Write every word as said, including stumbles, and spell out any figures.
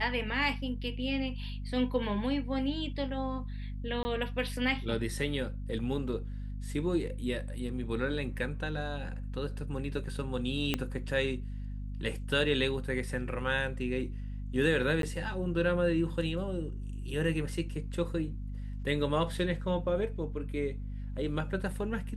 de imagen que tienen, son como muy bonitos los, los, los personajes. Los diseños, el mundo. Sí, voy, y a, y a mi polola le encanta la todos estos monitos que son bonitos, ¿cachai? La historia le gusta que sean románticas. Y yo de verdad me decía, ah, un drama de dibujo animado. Y ahora que me decís que es chojo y tengo más opciones como para ver, pues porque hay más plataformas que